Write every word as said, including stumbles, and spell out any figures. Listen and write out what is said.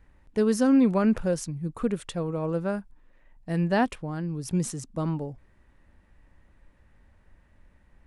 There was only one person who could have told Oliver, and that one was Missus Bumble.